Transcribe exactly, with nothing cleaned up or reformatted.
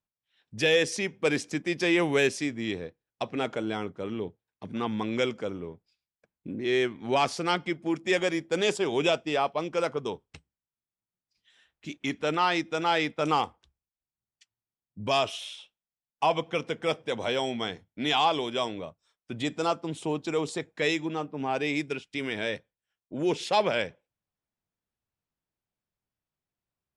जैसी परिस्थिति चाहिए वैसी दी है, अपना कल्याण कर लो, अपना मंगल कर लो। ये वासना की पूर्ति अगर इतने से हो जाती है, आप अंक रख दो कि इतना इतना इतना, बस अब कृतकृत्य भयों मैं निहाल हो जाऊंगा, तो जितना तुम सोच रहे हो उससे कई गुना तुम्हारे ही दृष्टि में है, वो सब है।